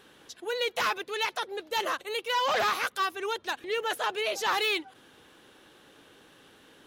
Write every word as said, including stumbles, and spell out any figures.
واللي تعبت واللي اعطت من بدلها اللي كلاولها حقها في الوتلة اليوم صابرين شهرين.